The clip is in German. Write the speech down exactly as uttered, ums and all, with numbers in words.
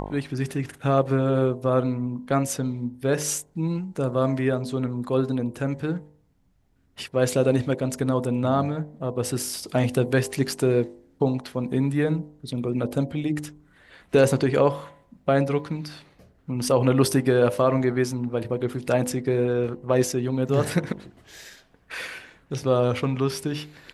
die ich besichtigt habe, waren ganz im Westen. Da waren wir an so einem goldenen Tempel. Ich weiß leider nicht mehr ganz genau den Namen, aber es ist eigentlich der westlichste Punkt von Indien, wo so ein goldener Tempel liegt. Der ist natürlich auch beeindruckend und ist auch eine lustige Erfahrung gewesen, weil ich war gefühlt der einzige weiße Junge dort. Das war schon lustig.